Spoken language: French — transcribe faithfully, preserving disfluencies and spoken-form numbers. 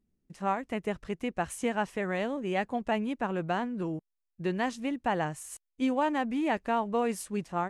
Heart interprété par Sierra Farrell et accompagné par le band de Nashville Palace. I Wanna Be a Cowboy Sweetheart.